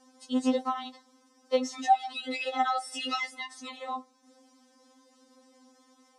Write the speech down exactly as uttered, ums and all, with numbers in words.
It's easy to find. Thanks for joining me today, and I'll see you guys next video.